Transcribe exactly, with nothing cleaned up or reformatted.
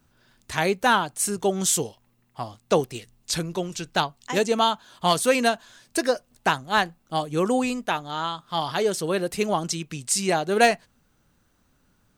台大资工所、哦、逗点成功之道，了解吗？哦、所以呢这个档案、哦、有录音档啊、哦、还有所谓的天王级笔记啊，对不对？